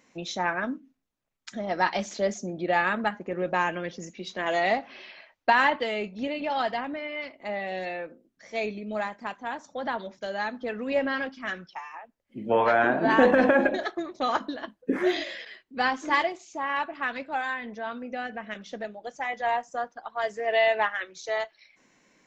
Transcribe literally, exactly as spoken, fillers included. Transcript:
میشم و استرس میگیرم وقتی که روی برنامه چیزی پیش نره. بعد گیر یه آدم خیلی مرتب‌تر از خودم افتادم که روی منو کم کرد واقعا. و سر صبر همه کارا رو انجام میداد و همیشه به موقع سر جلسات حاضره و همیشه